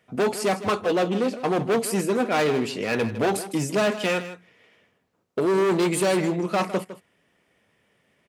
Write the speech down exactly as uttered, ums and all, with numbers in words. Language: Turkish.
Boks yapmak olabilir ama boks izlemek ayrı bir şey. Yani boks izlerken o ne güzel yumruk attı